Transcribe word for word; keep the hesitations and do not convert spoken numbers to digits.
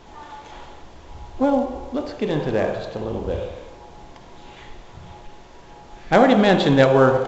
Well, let's get into that just a little bit. I already mentioned that we're